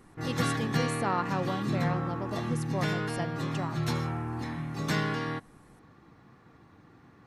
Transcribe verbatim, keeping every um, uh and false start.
He distinctly saw how one barrel leveled at his forehead suddenly dropped.